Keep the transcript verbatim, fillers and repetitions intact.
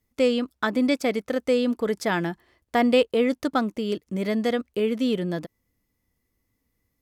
ത്തെയും അതിന്റെ ചരിത്രത്തെയും കുറിച്ചാണ് തന്റെ എഴുത്തുപംക്തിയിൽ നിരന്തരം എഴുതിയിരുന്നത്.